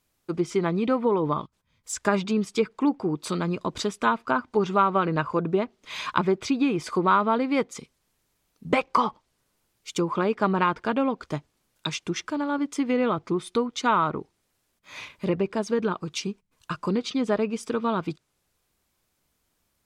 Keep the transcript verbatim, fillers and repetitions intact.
To by si na ní dovoloval. S každým z těch kluků, co na ní o přestávkách pořvávali na chodbě a ve třídě jí schovávali věci. Beko! Šťouchla jí kamarádka do lokte, až tužka na lavici vyrila tlustou čáru. Rebeka zvedla oči a konečně zaregistrovala vidí.